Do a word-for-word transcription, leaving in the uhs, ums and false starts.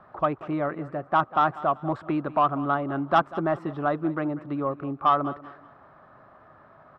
quite clear is that that backstop must be the bottom line, and that's the message that I've been bringing to the European Parliament.